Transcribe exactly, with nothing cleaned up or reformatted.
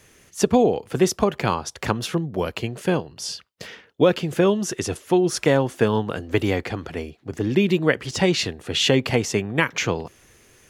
Support for this podcast comes from Working Films. Working Films is a full-scale film and video company with a leading reputation for showcasing natural